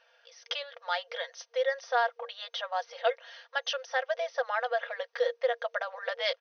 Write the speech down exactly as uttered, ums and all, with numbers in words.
Skilled migrants திறன்சார் குடியேற்றவாசிகள் மற்றும் சர்வதேச மாணவர்களுக்கு திறக்கப்பட உள்ளது.